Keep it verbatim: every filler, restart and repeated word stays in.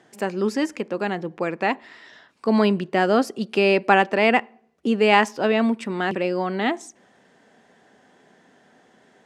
estas luces que tocan a tu puerta como invitados y que para traer ideas todavía mucho más fregonas,